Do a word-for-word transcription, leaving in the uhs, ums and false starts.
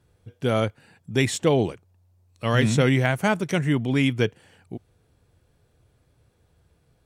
uh, they stole it. All right, mm-hmm. So you have half the country who believe that